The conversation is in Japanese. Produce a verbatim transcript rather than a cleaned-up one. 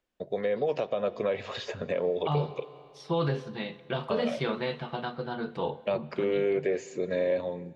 お米も炊かなくなりましたね、もうほとんど。あ、そうですね。楽ですはい。よね。炊かなくなると。本当に。楽ですね、本